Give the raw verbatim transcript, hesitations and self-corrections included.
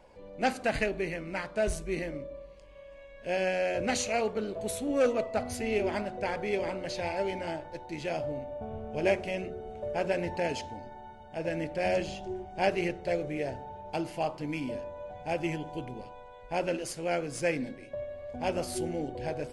نفتخر بهم، نعتز بهم، نشعر بالقصور والتقصير عن التعبير عن مشاعرنا اتجاههم، ولكن هذا نتاجكم، هذا نتاج هذه التربية الفاطمية، هذه القدوة، هذا الإصرار الزينبي، هذا الصمود، هذا